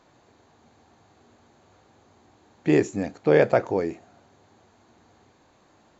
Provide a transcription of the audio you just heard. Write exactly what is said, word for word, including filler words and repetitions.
песня кто я такой